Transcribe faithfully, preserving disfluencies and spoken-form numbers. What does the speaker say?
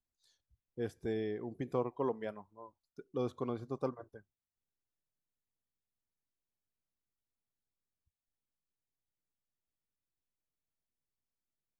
Este, un pintor colombiano, ¿no? Lo desconocí totalmente.